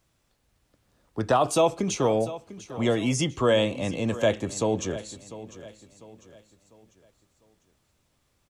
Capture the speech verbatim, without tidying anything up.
Without self-control, we are easy prey and ineffective soldiers.